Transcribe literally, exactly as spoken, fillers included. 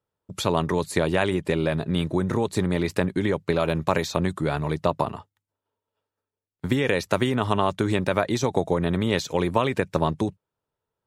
Uppsalan Ruotsia jäljitellen niin kuin ruotsinmielisten ylioppilaiden parissa nykyään oli tapana. Viereistä viinahanaa tyhjentävä isokokoinen mies oli valitettavan tuttu.